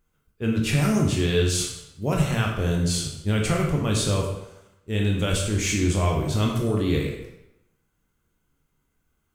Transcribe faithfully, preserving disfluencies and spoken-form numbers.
And the challenge is, what happens, you know, I try to put myself in investors' shoes always. I'm forty-eight.